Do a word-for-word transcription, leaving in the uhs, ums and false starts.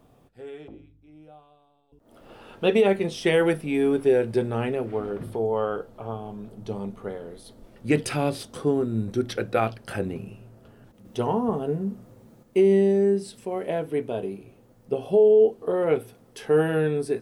Maybe I can share with you the Dena'ina word for um, dawn prayers. Yitaskun duchadat kani. Dawn is for everybody. The whole earth turns